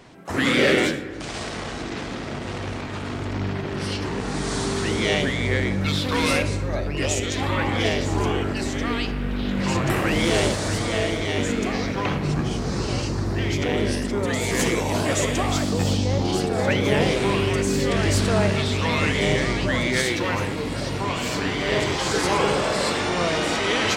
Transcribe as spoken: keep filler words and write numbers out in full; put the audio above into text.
Create. Create. Destroy. Destroy. Destroy. Destroy. Create. Destroy. Destroy.